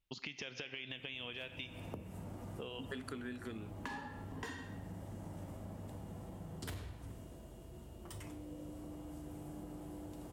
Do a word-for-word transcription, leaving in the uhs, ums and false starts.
उसकी चर्चा कहीं ना कहीं हो जाती। तो बिल्कुल बिल्कुल